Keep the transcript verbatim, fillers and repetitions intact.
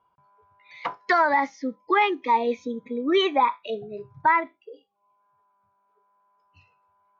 Toda su cuenca es incluida en el parque.